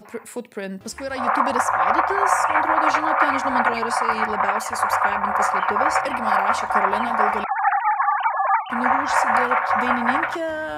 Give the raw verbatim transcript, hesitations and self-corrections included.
footprint. Paskui yra YouTuberis Vaidotas, man atrodo, žinote, nežinau, man atrodo, jisai labiausiai subscribintas lietuvis. Irgi man rašė Karolina, gal gali pinigų užsidirbt, dainininkė.